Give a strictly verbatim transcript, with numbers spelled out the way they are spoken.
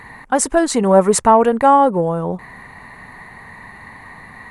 I suppose you know every spout and gargoyle.